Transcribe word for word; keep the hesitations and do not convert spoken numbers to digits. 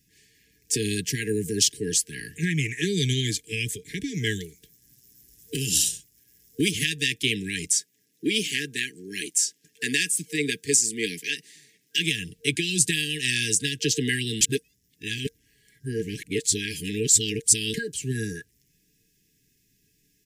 to try to reverse course there. I mean, Illinois is awful. How about Maryland? Ugh. We had that game right. We had that right. And that's the thing that pisses me off. I, again, it goes down as not just a Maryland... Now, Terps were...